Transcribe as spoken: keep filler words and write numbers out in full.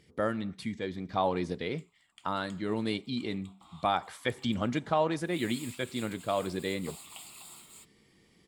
burning two thousand calories a day and you're only eating back fifteen hundred calories a day, you're eating fifteen hundred calories a day and you're